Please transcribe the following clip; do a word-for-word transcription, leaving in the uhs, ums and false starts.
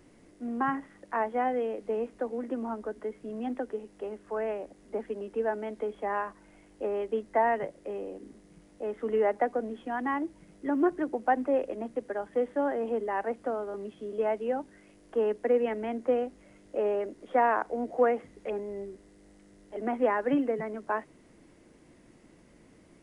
más allá de, de estos últimos acontecimientos que, que fue definitivamente ya eh, dictar eh, eh, su libertad condicional, lo más preocupante en este proceso es el arresto domiciliario que previamente eh, ya un juez en el mes de abril del año pasado